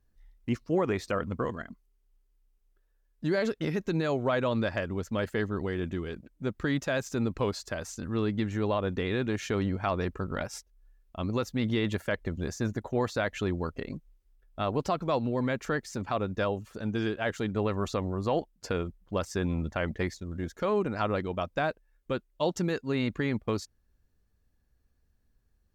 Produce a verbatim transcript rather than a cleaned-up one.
before they start in the program. You actually you hit the nail right on the head with my favorite way to do it. The pre-test and the post-test. It really gives you a lot of data to show you how they progressed. Um, it lets me gauge effectiveness. Is the course actually working? Uh, we'll talk about more metrics of how to delve and did it actually deliver some result to lessen the time it takes to reduce code and how do I go about that? But ultimately, pre and post